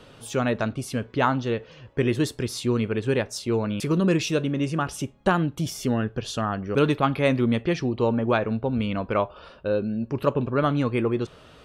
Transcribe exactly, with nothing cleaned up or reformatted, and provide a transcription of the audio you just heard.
Emoziona tantissimo e piangere per le sue espressioni, per le sue reazioni. Secondo me è riuscito ad immedesimarsi tantissimo nel personaggio. Ve l'ho detto, anche Andrew mi è piaciuto, Maguire un po' meno, però ehm, purtroppo è un problema mio che lo vedo